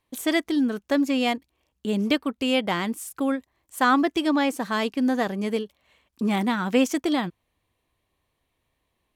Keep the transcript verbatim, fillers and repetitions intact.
മത്സരത്തിൽ നൃത്തം ചെയ്യാൻ എൻറെ കുട്ടിയെ ഡാൻസ് സ്കൂൾ സാമ്പത്തികമായി സഹായിക്കുന്നതറിഞ്ഞതിൽ ഞാൻ ആവേശത്തിലാണ്.